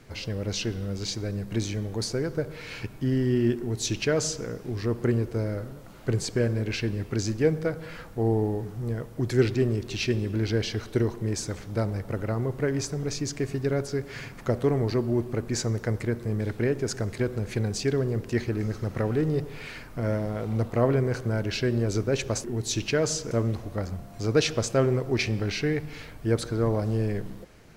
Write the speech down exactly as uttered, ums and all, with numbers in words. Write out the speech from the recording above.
Вчерашнего расширенного заседания Президиума Госсовета. И вот сейчас уже принято принципиальное решение президента о утверждении в течение ближайших трех месяцев данной программы правительством Российской Федерации, в котором уже будут прописаны конкретные мероприятия с конкретным финансированием тех или иных направлений, направленных на решение задач, вот сейчас поставленных указом. Задачи поставлены очень большие, я бы сказал, они